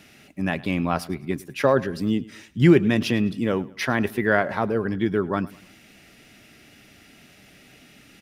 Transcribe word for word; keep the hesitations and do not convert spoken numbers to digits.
in that game last week against the Chargers. And you, you had mentioned, you know, trying to figure out how they were going to do their run